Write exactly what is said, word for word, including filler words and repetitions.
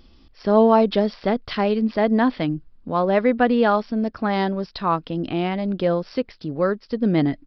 So I just sat tight and said nothing, while everybody else in the clan was talking Anne and Gil sixty words to the minute.